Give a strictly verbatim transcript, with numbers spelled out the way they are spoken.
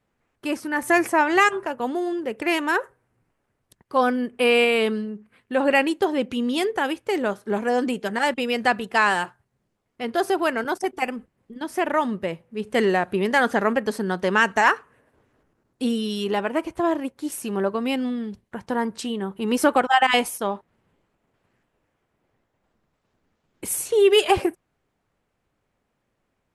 que es una salsa blanca común de crema con em, los granitos de pimienta, ¿viste? Los, los redonditos, nada de pimienta picada. Entonces, bueno, no se, ter- no se rompe, ¿viste? La pimienta no se rompe, entonces no te mata. Y la verdad que estaba riquísimo, lo comí en un restaurante chino y me hizo acordar a eso. Sí, vi, es-